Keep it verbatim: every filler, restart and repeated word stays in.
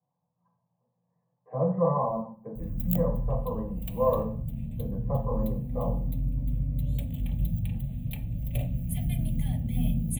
Tell your heart that the fear of suffering is worse than the suffering itself. 삼백 미터 앞에